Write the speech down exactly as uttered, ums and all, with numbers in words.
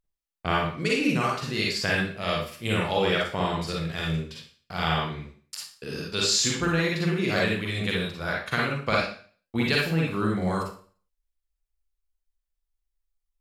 Um, maybe not to the extent of, you know, all the F-bombs and, and um, the super negativity. I didn't, we didn't get into that kind of, but we definitely grew more